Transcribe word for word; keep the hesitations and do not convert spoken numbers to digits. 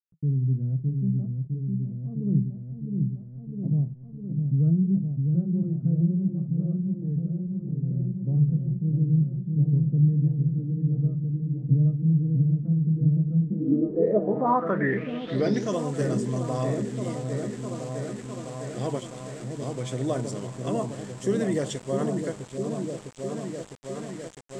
derecede bir hayat yaşıyorsa Android. Ama güvenlikten dolayı kaygılarım varsa işte banka şifrelerin, işte sosyal medya şifrelerin ya da diğer aklına gelebilecek her türlü entegrasyon. E, Apple daha tabii güvenlik alanında en azından daha daha baş daha başarılı aynı zamanda. Ama şöyle de bir gerçek var. Hani birkaç